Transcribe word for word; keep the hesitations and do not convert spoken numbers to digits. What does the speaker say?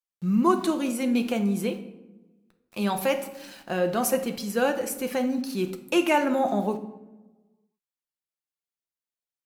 motorisé mécanisé. Et en fait, euh, dans cet épisode, Stéphanie, qui est également en